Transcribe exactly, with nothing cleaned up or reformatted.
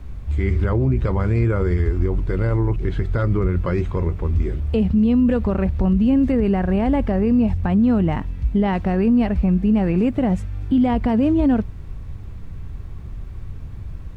que es la única manera de, de obtenerlos es estando en el país correspondiente. Es miembro correspondiente de la Real Academia Española, la Academia Argentina de Letras y la Academia Norteamericana.